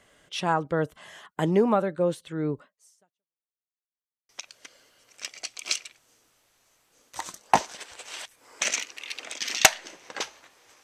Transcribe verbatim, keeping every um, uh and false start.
childbirth, a new mother goes through.